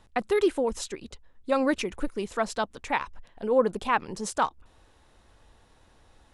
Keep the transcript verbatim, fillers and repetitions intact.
At thirty-fourth Street, young Richard quickly thrust up the trap and ordered the cabman to stop.